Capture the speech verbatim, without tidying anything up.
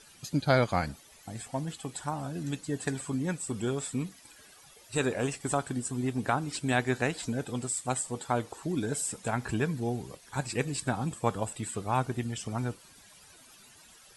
ist ein Teil rein. Ich freue mich total, mit dir telefonieren zu dürfen. Ich hätte ehrlich gesagt in diesem Leben gar nicht mehr gerechnet und das, was total cool ist, dank Limbo hatte ich endlich eine Antwort auf die Frage, die mir schon lange